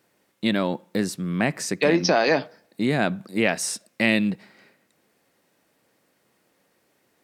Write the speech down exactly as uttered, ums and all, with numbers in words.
you know, is Mexican. Yaritza, yeah. Yeah, yes. And